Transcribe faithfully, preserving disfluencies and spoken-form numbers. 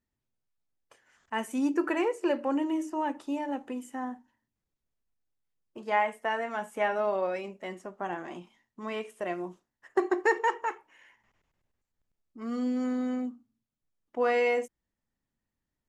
¿Así tú crees? ¿Le ponen eso aquí a la pizza? Ya está demasiado intenso para mí, muy extremo. Mm, pues